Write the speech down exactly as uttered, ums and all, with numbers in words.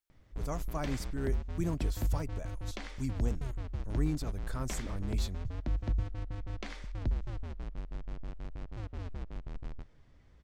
With our fighting spirit, we don't just fight battles, we win them. Marines are the constant our nation...